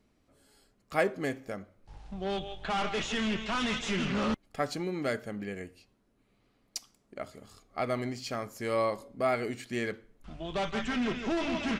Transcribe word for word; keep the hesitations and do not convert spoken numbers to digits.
Kayıp mı etsem? Bu kardeşim tan için. Taçımı mı versem bilerek? Yok yok. Adamın hiç şansı yok. Bari üç diyelim. Bu da bütün Hun Türk